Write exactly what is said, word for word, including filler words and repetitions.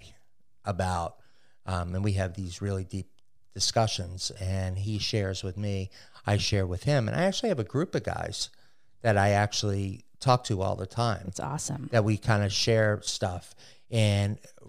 about, um, and we have these really deep discussions, and he shares with me, I share with him, and I actually have a group of guys that I actually talk to all the time. It's awesome. That we kind of share stuff. And